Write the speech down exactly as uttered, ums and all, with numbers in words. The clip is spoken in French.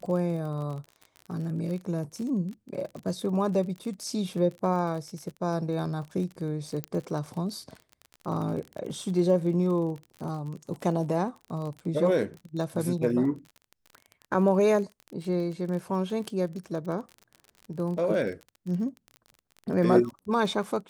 coin euh, en Amérique latine. Mais- Parce que moi, d'habitude, si je vais pas, si c'est pas aller en Afrique, euh, c'est peut-être la France. Euh, je suis déjà venue au, euh, au Canada, euh, Ah plusieurs, ouais, de la vous famille êtes allé là-bas. où? À Montréal, j'ai j'ai mes frangins qui habitent là-bas. Ah Donc, euh, ouais. mhm. Mais Et malheureusement, à chaque fois que